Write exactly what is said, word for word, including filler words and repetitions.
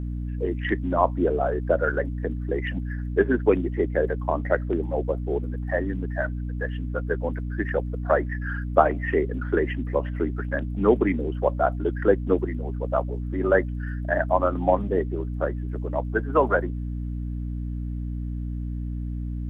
It should not be allowed that are linked to inflation. This is when you take out a contract for your mobile phone and they tell you in the terms and conditions that they're going to push up the price by, say, inflation plus three percent. Nobody knows what that looks like. Nobody knows what that will feel like. Uh, on a Monday, those prices are going up. This is already